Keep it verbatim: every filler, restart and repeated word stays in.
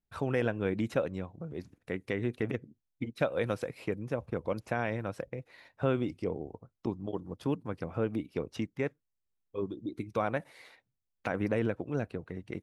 không nên là người đi chợ nhiều, bởi vì cái cái cái việc đi chợ ấy nó sẽ khiến cho kiểu con trai ấy nó sẽ hơi bị kiểu tụt mood một chút, và kiểu hơi bị kiểu chi tiết, ừ, bị bị tính toán đấy. Tại vì đây là cũng là kiểu cái cái